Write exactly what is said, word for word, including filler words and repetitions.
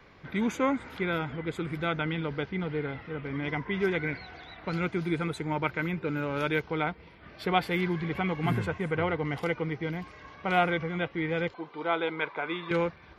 multiuso, que era lo que solicitaban también los vecinos de la, de la Pedanía de Campillo, ya que cuando no esté utilizándose como aparcamiento en el horario escolar, se va a seguir utilizando como antes se hacía, pero ahora con mejores condiciones, para la realización de actividades culturales, mercadillos,